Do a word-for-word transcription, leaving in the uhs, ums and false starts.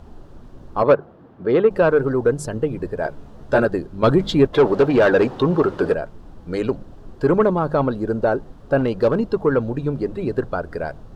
அவர் வேலைக்காரர்களுடன் சண்டையிடுகிறார், தனது மகிழ்ச்சியற்ற உதவியாளரை துன்புறுத்துகிறார், மேலும் திருமணமாகாமல் இருந்தால் தன்னை கவனித்துக் கொள்ள முடியும் என்று எதிர்பார்க்கிறார்.